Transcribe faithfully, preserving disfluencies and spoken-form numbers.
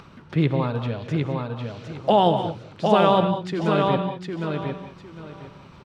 People out of jail. People out of jail. All of them. Just like all two million people. Two million people.